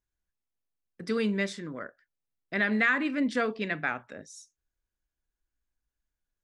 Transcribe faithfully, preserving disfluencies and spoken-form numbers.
doing mission work. And I'm not even joking about this.